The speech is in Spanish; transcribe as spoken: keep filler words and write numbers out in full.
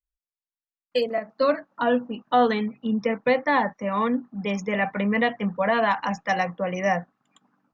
El actor Alfie Allen interpreta a Theon desde la primera temporada hasta la actualidad.